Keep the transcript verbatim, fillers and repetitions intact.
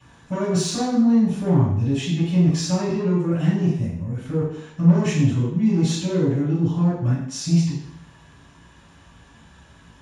For I was solemnly informed that if she became excited over anything, or if her emotions were really stirred, her little heart might cease to